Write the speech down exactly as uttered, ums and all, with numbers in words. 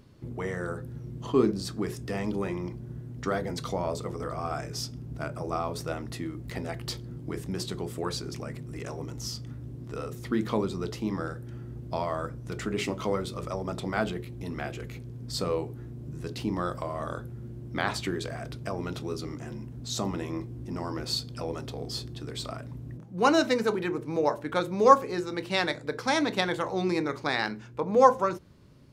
wear hoods with dangling dragon's claws over their eyes that allows them to connect with mystical forces like the elements. The three colors of the Temur are the traditional colors of elemental magic in Magic. So the Temur are masters at elementalism and summoning enormous elementals to their side. One of the things that we did with Morph, because Morph is the mechanic, the clan mechanics are only in their clan, but Morph runs